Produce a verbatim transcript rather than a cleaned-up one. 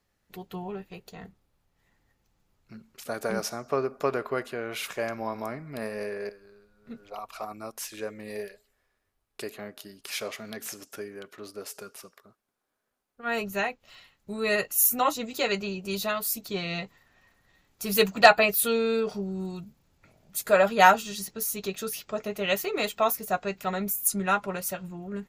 autour, là, fait que... C'est intéressant. Pas de, pas de quoi que je ferais moi-même, mais j'en prends note si jamais quelqu'un qui, qui cherche une activité là, plus de ce type. Là. Ouais, exact. Ou euh, sinon, j'ai vu qu'il y avait des, des gens aussi qui euh, faisaient beaucoup de la peinture ou du coloriage. Je sais pas si c'est quelque chose qui pourrait t'intéresser, mais je pense que ça peut être quand même stimulant pour le cerveau. Là.